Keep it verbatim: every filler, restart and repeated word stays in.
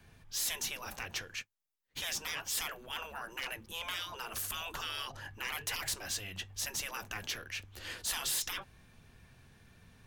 since he left that church. He has not said one word, not an email, not a phone call, not a text message since he left that church. So stop